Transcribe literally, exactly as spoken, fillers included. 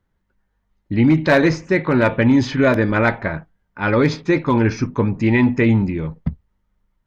Limita al este con la península de Malaca, al oeste con el subcontinente indio.